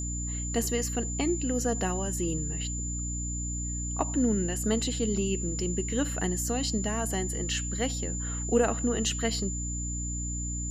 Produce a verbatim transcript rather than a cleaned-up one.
dass wir es von endloser Dauer sehen möchten. Ob nun das menschliche Leben dem Begriff eines solchen Daseins entspreche oder auch nur entsprechen